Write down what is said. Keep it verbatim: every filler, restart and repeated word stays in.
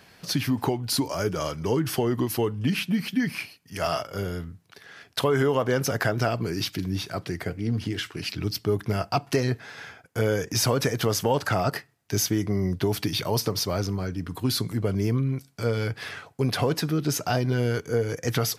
Herzlich willkommen zu einer neuen Folge von Nicht, Nicht, Nicht. Ja, äh, treue Hörer werden es erkannt haben, ich bin nicht Abdel Karim, hier spricht Lutz Birkner. Abdel äh, ist heute etwas wortkarg, deswegen durfte ich ausnahmsweise mal die Begrüßung übernehmen. Äh, und heute wird es eine äh, etwas